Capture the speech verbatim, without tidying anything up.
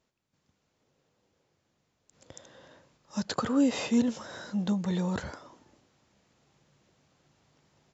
открой фильм дублер